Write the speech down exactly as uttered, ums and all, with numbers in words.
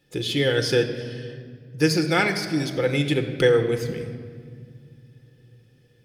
this year. And I said, this is not an excuse, but I need you to bear with me.